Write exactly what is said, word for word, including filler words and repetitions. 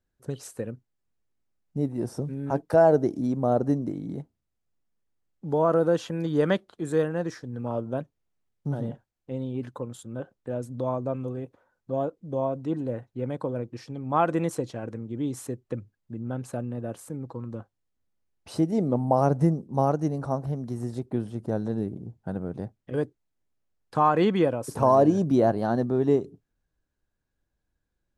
Gitmek isterim. Ne diyorsun? Hmm, Hakkari de iyi, Mardin de iyi. Bu arada şimdi yemek üzerine düşündüm abi ben. Hı hı. Hani en iyi il konusunda. Biraz doğadan dolayı doğa, doğa değil de yemek olarak düşündüm. Mardin'i seçerdim gibi hissettim. Bilmem sen ne dersin bu konuda. Bir şey diyeyim mi? Mardin, Mardin'in kanka hem gezilecek gözülecek yerleri de iyi. Hani böyle. Evet, tarihi bir yer aslında bir de. Tarihi bir yer yani böyle